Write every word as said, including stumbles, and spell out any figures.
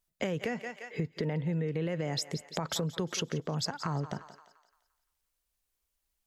Eikö? Hyttynen hymyili leveästi paksun tupsupiponsa alta.